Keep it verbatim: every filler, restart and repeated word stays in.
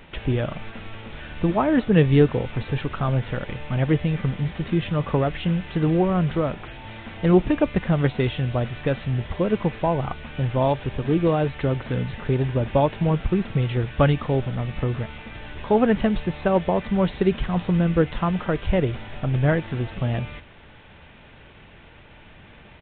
P O. The Wire has been a vehicle for social commentary on everything from institutional corruption to the war on drugs, and we'll pick up the conversation by discussing the political fallout involved with the legalized drug zones created by Baltimore Police Major Bunny Colvin on the program. Colvin attempts to sell Baltimore City Council member Tom Carcetti on the merits of his plan,